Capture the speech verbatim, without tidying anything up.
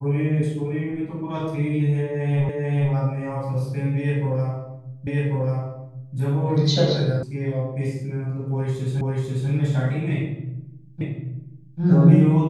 पूरी स्टोरी भी तो पूरा थ्रिल है, बाद में और सस्पेंस भी है थोड़ा, भी है थोड़ा। जब वो अच्छा निकलता अच्छा। है उसके ऑफिस में, मतलब पुलिस स्टेशन पुलिस स्टेशन में स्टार्टिंग में, हम्म तभी हम्म। वो